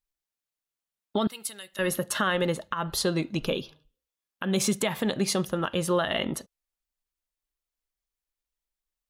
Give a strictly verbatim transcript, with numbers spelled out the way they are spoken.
One thing to note though is the timing is absolutely key. And this is definitely something that is learned.